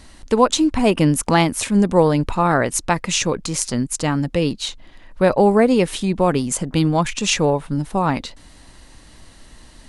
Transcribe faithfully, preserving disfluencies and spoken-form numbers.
The watching pagans glanced from the brawling pirates back a short distance down the beach, where already a few bodies had been washed ashore from the fight.